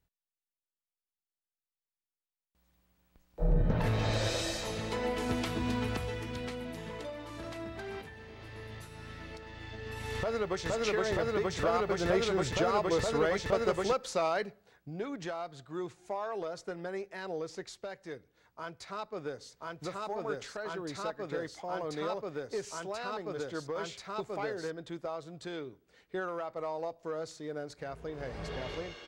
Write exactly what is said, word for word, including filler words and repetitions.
President Bush is cheering a big drop in the nation's jobless rate, but the flip side, new jobs grew far less than many analysts expected. On top of this, on the top former of this, Treasury Secretary this, Paul O'Neill is slamming Mister Bush, who fired him in two thousand two. Here to wrap it all up for us, C N N's Kathleen Hays. Kathleen?